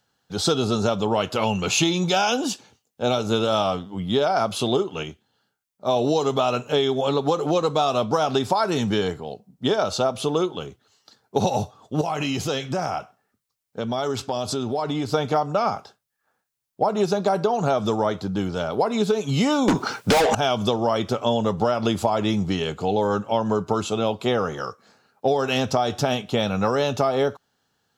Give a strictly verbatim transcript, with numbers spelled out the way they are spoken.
the citizens have the right to own machine guns? And I said, uh, yeah, absolutely. Uh, what about an A one? What, what about a Bradley fighting vehicle? Yes, absolutely. Well, why do you think that? And my response is, why do you think I'm not? Why do you think I don't have the right to do that? Why do you think you don't have the right to own a Bradley fighting vehicle or an armored personnel carrier or an anti-tank cannon or anti-aircraft?